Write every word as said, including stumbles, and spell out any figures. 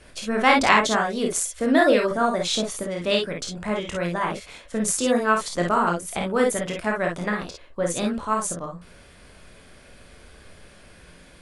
to prevent agile youths, familiar with all the shifts of a vagrant and predatory life, from stealing off to the bogs and woods under cover of the night was impossible.